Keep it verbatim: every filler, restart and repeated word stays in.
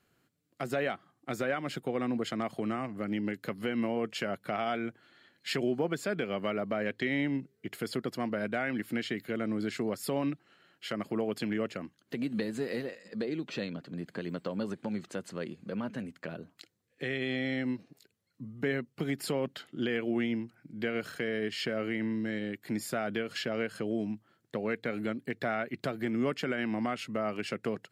אז היה, אז היה מה שקורה לנו בשנה האחרונה, ואני מקווה מאוד שהקהל, שרובו בסדר, אבל הבעייתיים יתפסו את עצמם בידיים, לפני שיקרה לנו איזשהו אסון, שאנחנו לא רוצים להיות שם. תגיד, באיזה, באילו קשיים אתם נתקלים? אתה אומר זה כמו מבצע צבאי, במה אתה נתקל? בפריצות לאירועים, דרך שערים כניסה, דרך שערי חירום, אתה רואה את ההתארגנויות שלהם ממש ברשתות.